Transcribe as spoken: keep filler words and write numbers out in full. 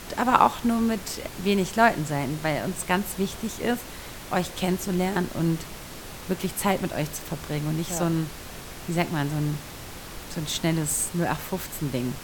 aber auch nur mit wenig Leuten sein, weil uns ganz wichtig ist, euch kennenzulernen und wirklich Zeit mit euch zu verbringen und nicht ja. so ein, wie sagt man, so ein, so ein schnelles null acht fünfzehn Ding.